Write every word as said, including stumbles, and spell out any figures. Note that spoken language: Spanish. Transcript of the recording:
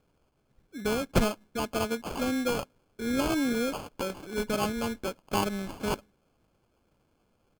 De hecho, la traducción de Lennius es literalmente carnicero.